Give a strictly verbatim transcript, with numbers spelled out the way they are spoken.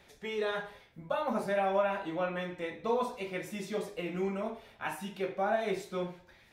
Respira. Vamos a hacer ahora igualmente dos ejercicios en uno, así que para esto